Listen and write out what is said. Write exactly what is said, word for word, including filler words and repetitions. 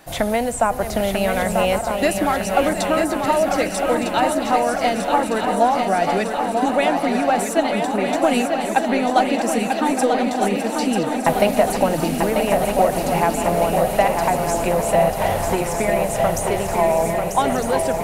Tremendous opportunity on our hands. This marks a return to politics for the Eisenhower and Harvard law graduate who ran for U S Senate in twenty twenty after being elected to City Council in twenty fifteen. I think that's going to be really important to have someone with that type of skill set, the experience from City Hall. On her list of